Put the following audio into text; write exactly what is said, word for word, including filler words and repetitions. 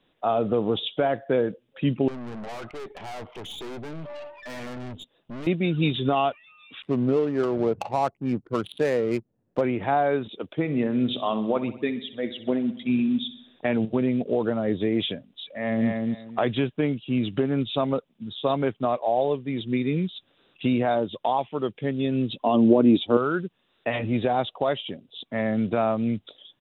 uh, the respect that people in the market have for Saban, and maybe he's not familiar with hockey per se, but he has opinions on what he thinks makes winning teams and winning organizations. And I just think he's been in some, some, if not all of these meetings. He has offered opinions on what he's heard, and he's asked questions. And um,